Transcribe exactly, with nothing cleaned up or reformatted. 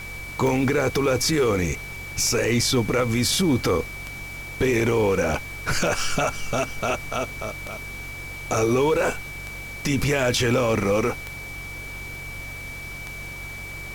Congratulazioni, sei sopravvissuto. Per ora. Allora, ti piace l'horror?